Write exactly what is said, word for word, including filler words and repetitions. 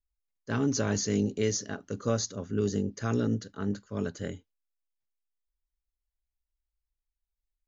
Downsizing is at the cost of losing talent and quality.